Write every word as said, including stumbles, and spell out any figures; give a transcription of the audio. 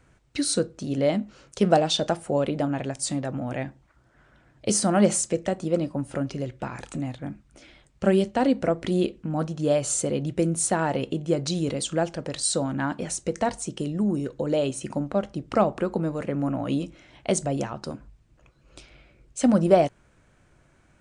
più sottile che va lasciata fuori da una relazione d'amore, e sono le aspettative nei confronti del partner. Proiettare i propri modi di essere, di pensare e di agire sull'altra persona e aspettarsi che lui o lei si comporti proprio come vorremmo noi è sbagliato. Siamo diversi.